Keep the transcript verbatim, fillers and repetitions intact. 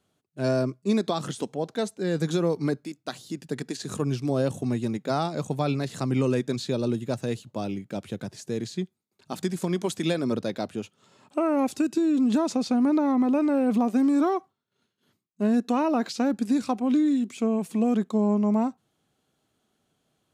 Ε, είναι το άχρηστο podcast. Ε, δεν ξέρω με τι ταχύτητα και τι συγχρονισμό έχουμε γενικά. Έχω βάλει να έχει χαμηλό latency, αλλά λογικά θα έχει πάλι κάποια καθυστέρηση. Αυτή τη φωνή πώς τη λένε, με ρωτάει κάποιος. Ε, αυτή τη γεια σας, εμένα με λένε Βλαδίμηρο. Ε, το άλλαξα επειδή είχα πολύ πιο φλόρικο όνομα.